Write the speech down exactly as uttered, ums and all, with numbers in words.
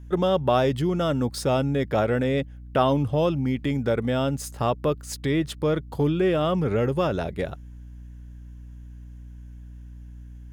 માં બાયજુના નુકસાનને કારણે ટાઉનહોલ મીટિંગ દરમિયાન સ્થાપક સ્ટેજ પર ખુલ્લેઆમ રડવા લાગ્યા.